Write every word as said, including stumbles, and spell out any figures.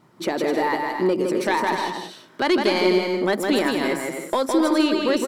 each other that niggas are trash. But again, let's be honest, ultimately, we're